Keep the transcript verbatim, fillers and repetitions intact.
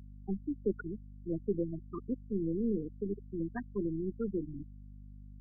En conséquence, la fédération estonienne ne la sélectionne pas pour les mondiaux de lui.